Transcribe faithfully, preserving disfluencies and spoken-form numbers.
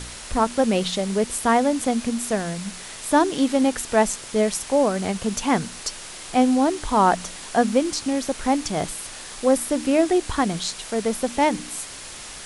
proclamation with silence and concern. Some even expressed their scorn and contempt, and one pot, a vintner's apprentice, was severely punished for this offense.